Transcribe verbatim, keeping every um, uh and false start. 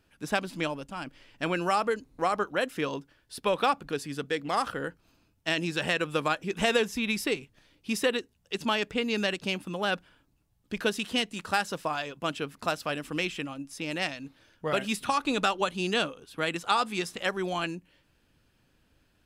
This happens to me all the time. And when Robert Robert Redfield spoke up, because he's a big macher, and he's a head of the head of the C D C, he said it, it's my opinion that it came from the lab, because he can't declassify a bunch of classified information on C N N. Right. But he's talking about what he knows, right? It's obvious to everyone